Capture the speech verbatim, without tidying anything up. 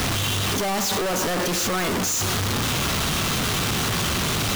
That was the difference.